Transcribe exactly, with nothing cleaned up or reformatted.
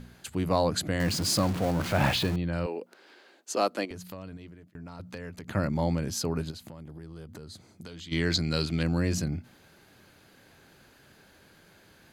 we've all experienced in some form or fashion, you know. So I think it's fun, and even if you're not there at the current moment, it's sort of just fun to relive those those years and those memories. And